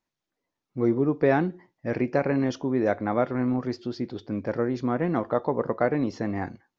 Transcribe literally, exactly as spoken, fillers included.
Goiburupean, herritarren eskubideak nabarmen murriztu zituzten terrorismoaren aurkako borrokaren izenean.